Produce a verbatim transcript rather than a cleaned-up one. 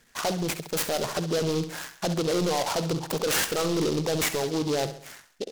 حد مش مكتشف، على حد يعني حد بعينه او حد محتكر الشطرنج، لان ده مش موجود يعني.